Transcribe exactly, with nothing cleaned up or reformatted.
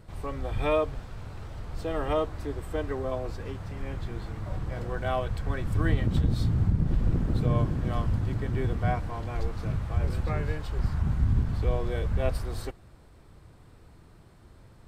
from the hub, center hub to the fender well is eighteen inches, and, and we're now at twenty-three inches. So, you know, you can do the math on that. What's that, five that's inches? Five inches. So that, that's the